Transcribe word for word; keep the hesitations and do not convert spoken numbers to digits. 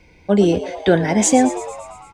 里炖来的鲜